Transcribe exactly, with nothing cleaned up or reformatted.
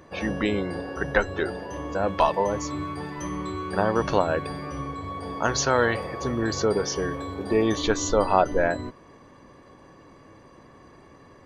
You being productive. Is that a bottle I see? And I replied, I'm sorry, it's a mere soda, sir. The day is just so hot that...